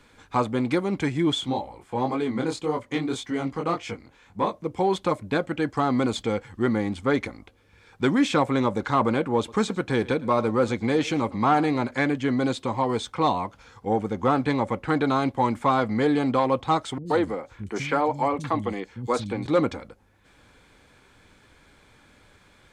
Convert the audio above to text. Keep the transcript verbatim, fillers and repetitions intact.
has been given to Hugh Small, formerly Minister of Industry and Production, but the post of Deputy Prime Minister remains vacant. The reshuffling of the cabinet was precipitated by the resignation of Mining and Energy Minister Horace Clark over the granting of a twenty-nine point five million dollars tax waiver to Shell Oil Company, Western Limited.